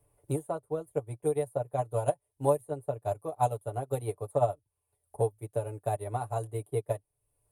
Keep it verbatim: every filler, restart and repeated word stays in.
New south Wales र Victoria सरकारद्वारा Morrison सरकारको आलोचना गरिएको छ। खोप वितरण कार्यमा हाल देखिएका